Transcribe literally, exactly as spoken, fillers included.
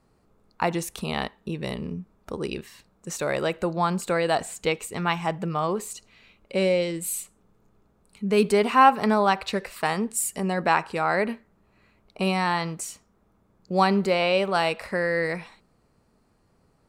I just can't even believe the story. Like, the one story that sticks in my head the most is they did have an electric fence in their backyard, and one day, like, her